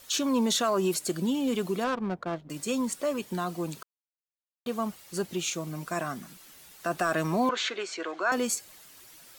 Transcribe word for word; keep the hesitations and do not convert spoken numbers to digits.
чем не мешало Евстигнею регулярно каждый день ставить на огонь запрещенным Кораном. Татары морщились и ругались,